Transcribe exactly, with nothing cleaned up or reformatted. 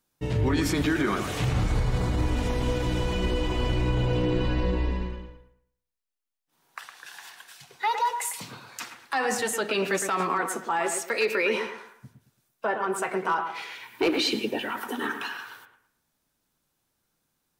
What do you think you're doing? Hi, Dex. I was just looking for some art supplies for Avery. But on second thought, maybe she'd be better off with a nap.